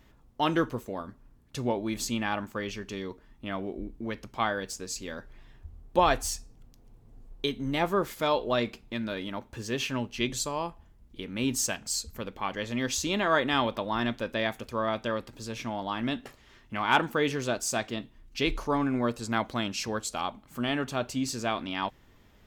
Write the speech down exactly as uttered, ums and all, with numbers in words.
underperform to what we've seen Adam Frazier do, you know, w- with the Pirates this year. But it never felt like in the, you know, positional jigsaw, it made sense for the Padres. And you're seeing it right now with the lineup that they have to throw out there with the positional alignment. You know, Adam Frazier's at second. Jake Cronenworth is now playing shortstop. Fernando Tatis is out in the out.